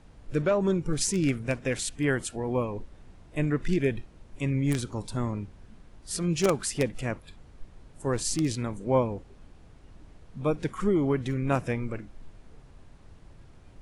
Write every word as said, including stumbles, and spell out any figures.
The bellman perceived that their spirits were low, and repeated, in musical tone, some jokes he had kept for a season of woe. But the crew would do nothing but